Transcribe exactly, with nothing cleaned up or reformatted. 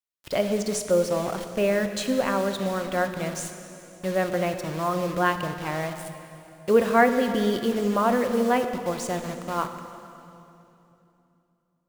at his disposal a fair two hours more of darkness. November nights are long and black in Paris. It would hardly be even moderately light before seven o'clock.